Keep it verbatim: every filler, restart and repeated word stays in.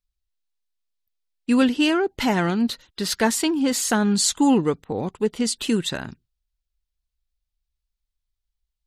You will hear a parent discussing his son's school report with his tutor.